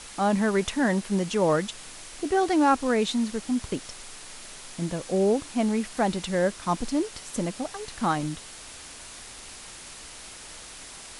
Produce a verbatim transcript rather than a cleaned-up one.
On her return from the George, the building operations were complete, and the old Henry fronted her, competent, cynical, and kind.